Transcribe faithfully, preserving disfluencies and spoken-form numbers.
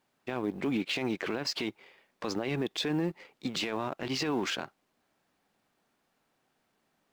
rozdziały drugiej Księgi Królewskiej poznajemy czyny i dzieła Elizeusza.